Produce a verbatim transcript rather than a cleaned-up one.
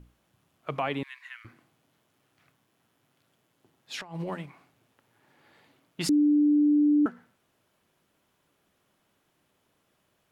abiding in him. Strong warning. You see,